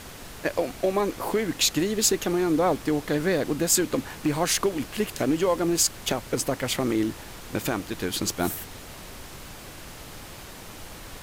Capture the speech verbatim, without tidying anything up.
Om, om man sjukskriver sig kan man ju ändå alltid åka iväg. Och dessutom, vi har skolplikt här. Nu jagar man i kapp en stackars familj med femtio tusen spänn.